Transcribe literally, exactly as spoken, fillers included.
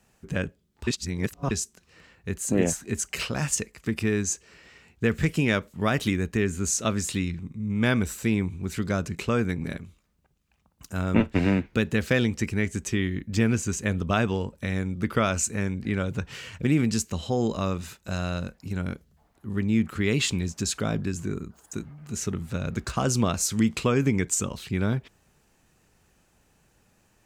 that pushing it just it's yeah. it's it's classic because they're picking up rightly that there's this obviously mammoth theme with regard to clothing there. Um, mm-hmm. But they're failing to connect it to Genesis and the Bible and the cross and, you know, the, I mean, even just the whole of, uh, you know, renewed creation is described as the, the, the sort of uh, the cosmos reclothing itself, you know?